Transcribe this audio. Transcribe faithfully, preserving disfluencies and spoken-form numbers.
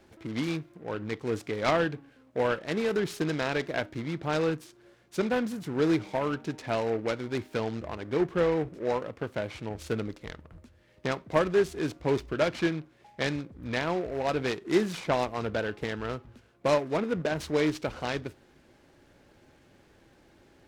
P V, or Nicolas Gaillard, or any other cinematic F P V pilots, sometimes it's really hard to tell whether they filmed on a GoPro or a professional cinema camera. Now, part of this is post-production, and now a lot of it is shot on a better camera, but one of the best ways to hide the